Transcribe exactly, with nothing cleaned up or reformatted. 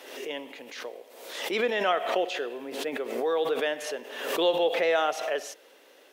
in control. Even in our culture, when we think of world events and global chaos as